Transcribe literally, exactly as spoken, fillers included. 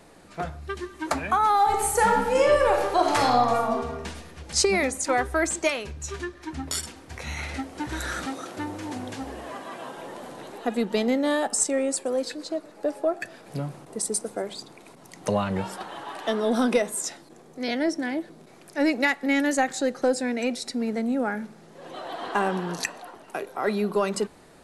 Oh, it's so beautiful. Cheers to our first date. Have you been in a serious relationship before? No. This is the first. The longest. And the longest. Nana's nice. I think Na Nana's actually closer in age to me than you are. Um, are you going to